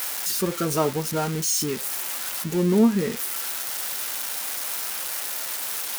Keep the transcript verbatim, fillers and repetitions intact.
проказав Бог за Мессию, бо ноги